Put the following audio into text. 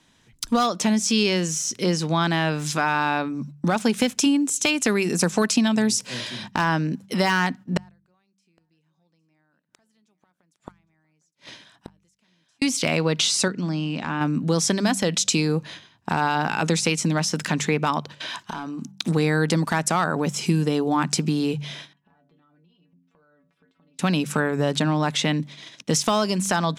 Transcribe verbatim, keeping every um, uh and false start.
Well, Tennessee is is one of um, roughly fifteen states, or is there fourteen others um, that that are going to be holding their presidential preference primaries uh, this coming Tuesday, which certainly um, will send a message to uh, other states and the rest of the country about um, where Democrats are with who they want to be uh, the nominee for, for twenty twenty for the general election this fall against Donald